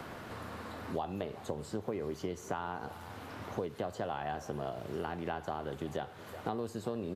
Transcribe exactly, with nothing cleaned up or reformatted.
完美，总是会有一些沙会掉下来啊，什么拉里拉扎的，就这样。那如果是说你